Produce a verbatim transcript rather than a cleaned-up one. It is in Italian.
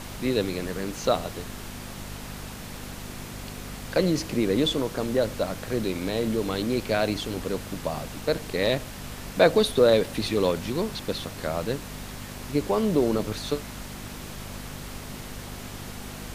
ditemi che ne pensate. Cagli scrive: io sono cambiata, credo in meglio, ma i miei cari sono preoccupati. Perché? Beh, questo è fisiologico, spesso accade, perché quando una persona